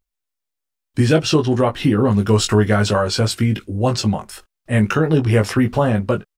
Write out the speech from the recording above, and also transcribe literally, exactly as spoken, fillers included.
These episodes will drop here on the Ghost Story Guys R S S feed once a month, and currently we have three planned, but